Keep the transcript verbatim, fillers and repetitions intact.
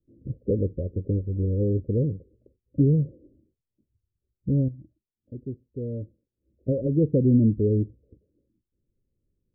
Let's look back at things we did earlier today. Yeah. Yeah. I just, uh, I, I guess I didn't embrace